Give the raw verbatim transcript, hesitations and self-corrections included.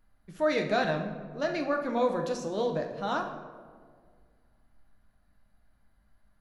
Before you gut him, let me work him over just a little bit, huh?